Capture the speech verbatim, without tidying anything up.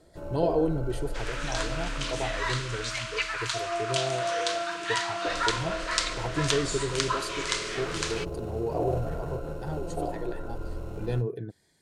إن هو أول ما بيشوف حاجات معيّنة إحنا طبعًا قايلين له لو مثلًا لقيت حاجة شبه كده آآ روح خُدها، وحاطين زي كده زي باسكت فوق لغاية إن هو أول ما يقرّب منها ويشوف الحاجة اللي إحنا قُلنا له إن